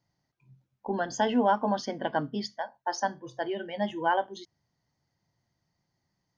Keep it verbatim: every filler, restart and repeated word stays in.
Començà a jugar com a centrecampista, passant posteriorment a jugar a la posició.